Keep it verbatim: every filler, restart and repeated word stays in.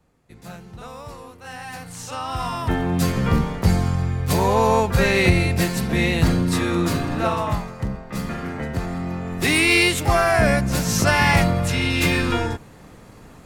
If I know that song, oh babe, it's been too long. These words are sad to you.